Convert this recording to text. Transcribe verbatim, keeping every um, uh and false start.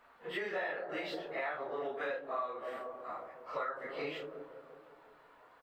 do that, at least add a little bit of uh, clarification.